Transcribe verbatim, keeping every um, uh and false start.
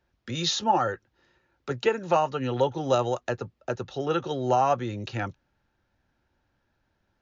Be smart, but get involved on your local level at the at the political lobbying camp.